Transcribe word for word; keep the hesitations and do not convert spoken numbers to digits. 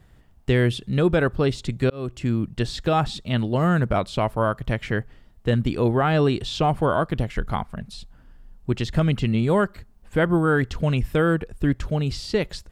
There's no better place to go to discuss and learn about software architecture than the O'Reilly Software Architecture Conference, which is coming to New York February twenty-third through twenty-sixth